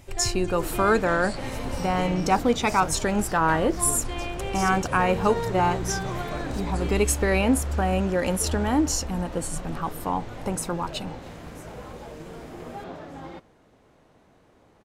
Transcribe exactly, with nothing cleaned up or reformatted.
To go further, then definitely check out Strings Guides, and I hope that you have a good experience playing your instrument and that this has been helpful. Thanks for watching.